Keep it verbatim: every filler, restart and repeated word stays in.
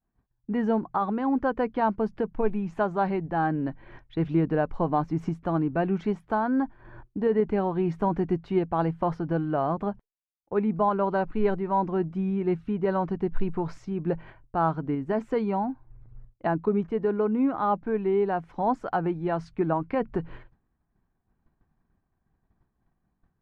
Des hommes armés ont attaqué un poste de police à Zahedan, chef-lieu de la province du Sistan et Baloutchistan. Deux des terroristes ont été tués par les forces de l'ordre. Au Liban, lors de la prière du vendredi, les fidèles ont été pris pour cible par des assaillants. Et un comité de l'ONU a appelé la France à veiller à ce que l'enquête